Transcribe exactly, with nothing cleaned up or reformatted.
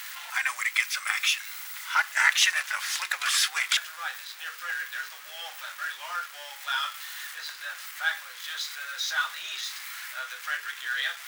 I know where to get some action. Hot action at the flick of a switch. That's right. This is near Frederick. There's the wall cloud, very large wall cloud. This is, in fact, was just uh, southeast of the Frederick area.